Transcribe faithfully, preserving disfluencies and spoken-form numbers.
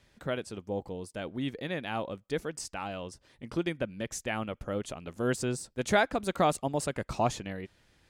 credit to the vocals that weave in and out of different styles, including the mixed down approach on the verses. The track comes across almost like a cautionary